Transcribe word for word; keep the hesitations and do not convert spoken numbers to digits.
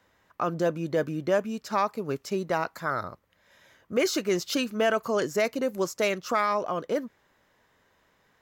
on w w w dot talking with t dot com. Michigan's chief medical executive will stand trial on in-